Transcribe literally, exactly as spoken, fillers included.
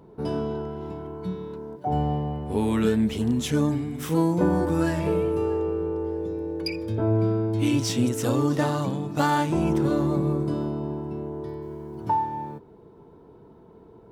无论贫穷富贵，一起走到白头。